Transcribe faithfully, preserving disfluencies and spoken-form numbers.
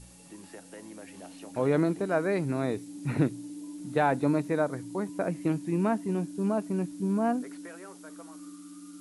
Obviamente la D no es. Ya, yo me sé la respuesta. Ay, si no estoy mal, si no estoy mal, si no estoy mal.